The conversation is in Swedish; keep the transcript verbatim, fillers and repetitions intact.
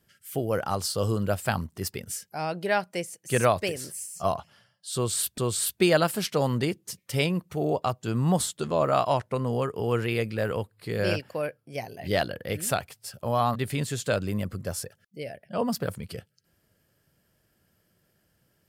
får alltså hundrafemtio spins. Ja, gratis, gratis. spins. Ja. Så, så spela förståndigt. Tänk på att du måste vara arton år och regler och eh, villkor gäller. Gäller, mm. exakt. Och det finns ju stödlinjen punkt se. Det gör det. Ja, om man spelar för mycket.